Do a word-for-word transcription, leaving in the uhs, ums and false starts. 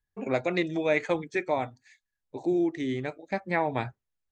Là có nên mua hay không chứ còn ở khu thì nó cũng khác nhau mà.